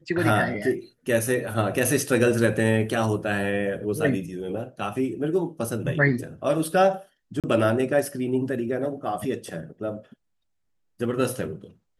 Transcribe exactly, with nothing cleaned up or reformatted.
बच्चे को हाँ, दिखाया गया कि है। कैसे, हाँ, कैसे स्ट्रगल्स रहते हैं, क्या होता है, वो वही सारी चीजें ना काफी मेरे को पसंद आई वही पिक्चर। और उसका जो बनाने का स्क्रीनिंग तरीका है ना, वो काफी अच्छा है, मतलब जबरदस्त है वो तो।